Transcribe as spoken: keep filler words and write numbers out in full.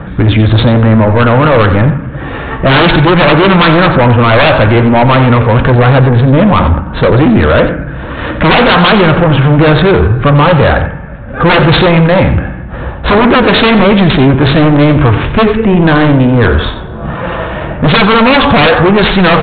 We just used the same name over and over and over again. And I used to give him, I gave him my uniforms when I left. I gave him all my uniforms because I had his name on them. So it was easier, right? Because I got my uniforms from guess who? From my dad, who had the same name. So we've got the same agency with the same name for fifty-nine years. And so for the most part, we just, you know,